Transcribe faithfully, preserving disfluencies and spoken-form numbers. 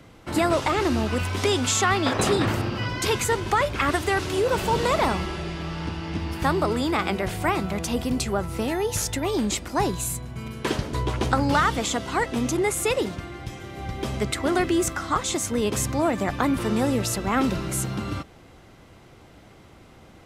Yellow animal with big shiny teeth takes a bite out of their beautiful meadow. Thumbelina and her friend are taken to a very strange place. A lavish apartment in the city. The Twillerbies cautiously explore their unfamiliar surroundings.